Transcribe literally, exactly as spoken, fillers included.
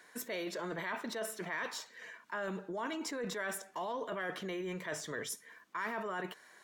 this page on the behalf of Just a Patch, um, wanting to address all of our Canadian customers. I have a lot of